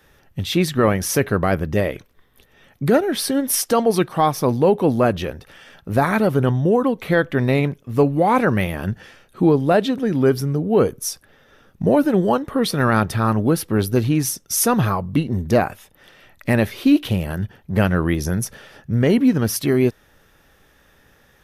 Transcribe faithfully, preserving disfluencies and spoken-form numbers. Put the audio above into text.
and she's growing sicker by the day. Gunnar soon stumbles across a local legend, that of an immortal character named the Waterman, who allegedly lives in the woods. More than one person around town whispers that he's somehow beaten death. And if he can, Gunnar reasons, maybe the mysterious